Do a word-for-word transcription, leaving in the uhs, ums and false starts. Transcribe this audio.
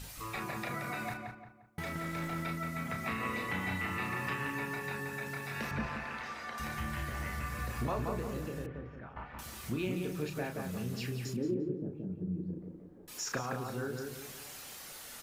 Welcome to Independent Ska. We aim to push back on mainstream perceptions of music. Ska deserves